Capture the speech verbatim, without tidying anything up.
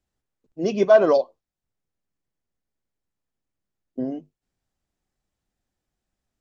نيجي بقى للعقد. مم.